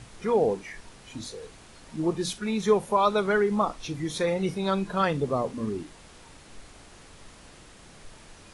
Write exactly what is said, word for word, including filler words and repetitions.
"George," she said, "you will displease your father very much if you say anything unkind about Marie."